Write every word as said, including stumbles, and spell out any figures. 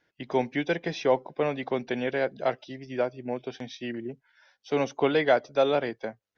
I computer che si occupano di contenere archivi di dati molto sensibili sono scollegati dalla rete.